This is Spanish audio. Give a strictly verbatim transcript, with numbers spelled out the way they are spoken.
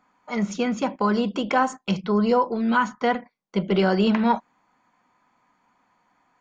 En Ciencias Políticas estudió un máster de Periodismo